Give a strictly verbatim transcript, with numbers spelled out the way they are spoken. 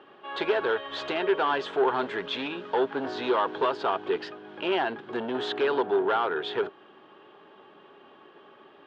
Together, standardized four hundred G, OpenZR Plus optics, and the new scalable routers have